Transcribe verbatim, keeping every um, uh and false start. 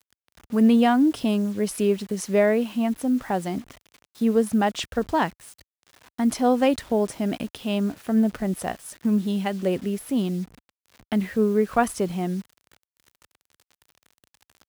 When the young king received this very handsome present, he was much perplexed, until they told him it came from the princess whom he had lately seen, and who requested him